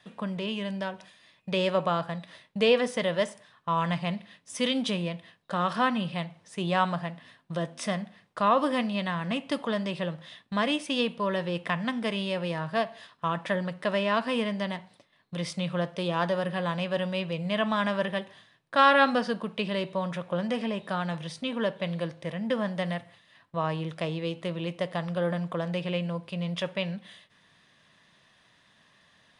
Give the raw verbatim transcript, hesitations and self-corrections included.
கொண்டே இருந்தாள். தேவபாகன், தேவசிரவஸ், ஆனகன், சிரிஞ்சயன், காகாநீகன், சியாமகன், வத்சன், காவுகன் என அனைத்து குழந்தைகளும் மரீசியைப் போலவே கண்ணங்கரியவையாக ஆற்றல் மிக்கவையாக இருந்தன. விருஷ்ணிகுலத்து யாதவர்கள் அனைவருமே வெண்ணிறமானவர்கள். காராம்பசு குட்டிகளை போன்ற குழந்தைகளை காண விருஷ்ணிகுல பெண்கள் திரண்டு வந்தனர். வாயில் கை வைத்து விழித்த கண்களுடன் குழந்தைகளை நோக்கி நின்ற பெண்